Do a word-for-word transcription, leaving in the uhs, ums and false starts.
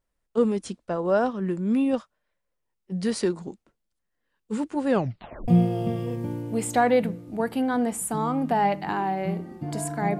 Omotic Power, le mur de ce groupe. Vous pouvez en... We started working on this song that uh, described